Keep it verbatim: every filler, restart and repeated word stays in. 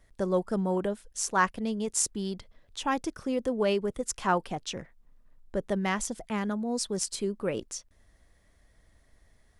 The locomotive, slackening its speed, tried to clear the way with its cowcatcher, but the mass of animals was too great.